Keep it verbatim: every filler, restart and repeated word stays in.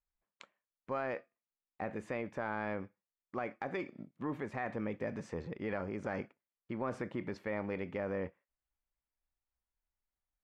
But at the same time, like, I think Rufus had to make that decision. You know, he's like, he wants to keep his family together.